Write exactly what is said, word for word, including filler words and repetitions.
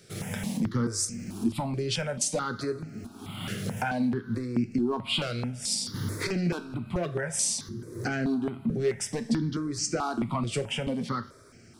because the foundation had started and the eruptions hindered the progress, and we're expecting to restart the construction of the factory